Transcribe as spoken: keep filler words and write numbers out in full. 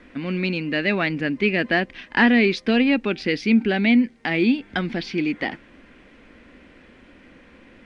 Amb un mínim de deu anys d'antiguitat, ara història pot ser simplement ahir amb facilitat.